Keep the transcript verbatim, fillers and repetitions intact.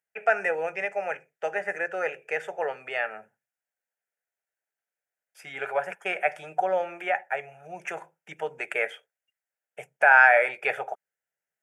El pan de bono tiene como el toque secreto del queso colombiano. Sí, lo que pasa es que aquí en Colombia hay muchos tipos de queso. Está el queso